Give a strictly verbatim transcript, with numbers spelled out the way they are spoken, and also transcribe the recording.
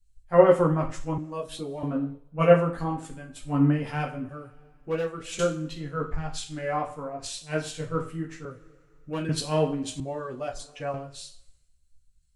However much one loves a woman, whatever confidence one may have in her, whatever certainty her past may offer us as to her future, one is always more or less jealous.